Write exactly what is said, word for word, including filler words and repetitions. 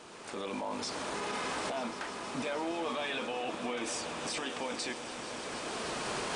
for the Le Mans? Um, they're all available with three point two